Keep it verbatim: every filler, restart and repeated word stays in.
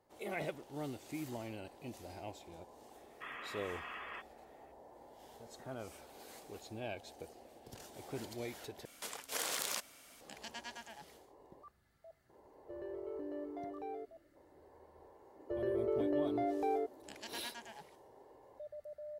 And I haven't run the feed line into the house yet. So that's kind of what's next, but I couldn't wait to tell. one point one.